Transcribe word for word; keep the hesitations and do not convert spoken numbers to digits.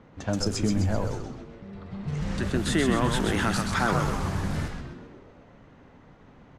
Intensive human health. The consumer ultimately has the power.